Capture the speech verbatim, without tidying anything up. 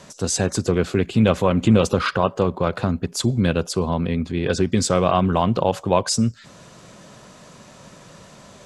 dass heutzutage viele Kinder, vor allem Kinder aus der Stadt, da gar keinen Bezug mehr dazu haben irgendwie. Also ich bin selber auch am Land aufgewachsen.